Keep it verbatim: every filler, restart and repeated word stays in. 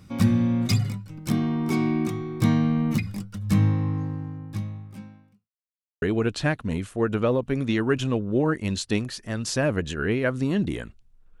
Would attack me for developing the original war instincts and savagery of the Indian.